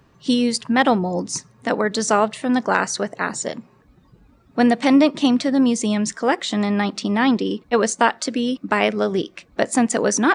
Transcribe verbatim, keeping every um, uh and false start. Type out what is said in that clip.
He used metal molds that were dissolved from the glass with acid. When the pendant came to the museum's collection in nineteen ninety, it was thought to be by Lalique, but since it was not